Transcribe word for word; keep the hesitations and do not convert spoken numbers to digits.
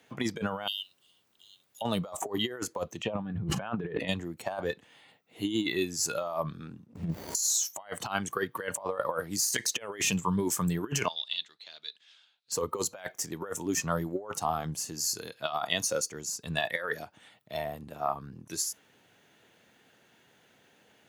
company's been around only about four years, but the gentleman who founded it, Andrew Cabot, he is um, five times great grandfather, or he's six generations removed from the original Andrew Cabot. So it goes back to the Revolutionary War times, his uh, ancestors in that area. And um, this